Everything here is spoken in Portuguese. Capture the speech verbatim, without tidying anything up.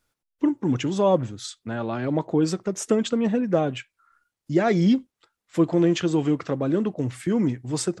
por, por motivos óbvios, né? Lá é uma coisa que está distante da minha realidade. E aí foi quando a gente resolveu que trabalhando com filme, você